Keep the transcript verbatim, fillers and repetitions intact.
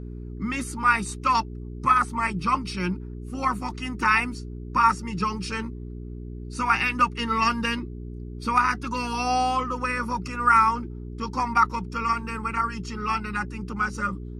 miss my stop, pass my junction four fucking times, pass me junction. So I end up in London. So I had to go all the way fucking round to come back up to London. When I reach in London, I think to myself,